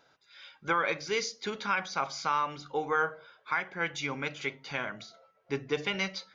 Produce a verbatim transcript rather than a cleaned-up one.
There exist two types of sums over hypergeometric terms: the definite